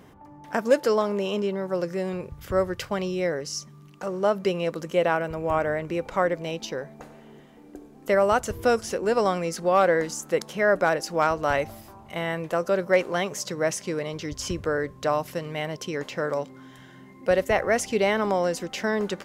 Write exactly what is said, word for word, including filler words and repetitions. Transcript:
I've lived along the Indian River Lagoon for over twenty years. I love being able to get out on the water and be a part of nature. There are lots of folks that live along these waters that care about its wildlife, and they'll go to great lengths to rescue an injured seabird, dolphin, manatee, or turtle. But if that rescued animal is returned to